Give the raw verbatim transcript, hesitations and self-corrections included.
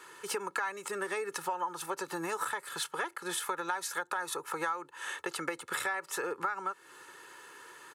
Weet je, elkaar niet in de reden te vallen, anders wordt het een heel gek gesprek. Dus voor de luisteraar thuis, ook voor jou, dat je een beetje begrijpt uh, waarom het...